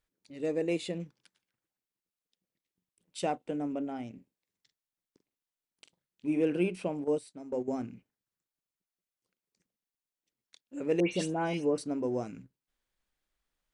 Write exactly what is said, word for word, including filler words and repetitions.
Revelation chapter number nine. We will read from verse number one. Revelation nine, verse number one.